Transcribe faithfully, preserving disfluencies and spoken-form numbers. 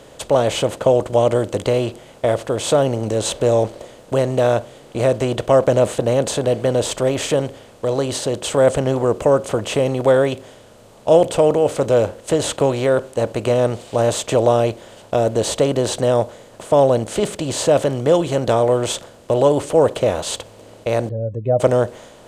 splash of cold water the day after signing this bill when uh, you had the Department of Finance and Administration release its revenue report for January. All total for the fiscal year that began last July, uh, the state has now fallen fifty-seven million dollars below forecast. And uh, the governor